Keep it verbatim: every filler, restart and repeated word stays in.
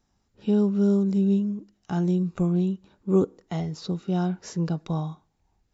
Hillview Living Allanbrooke Road and Sofitel Singapore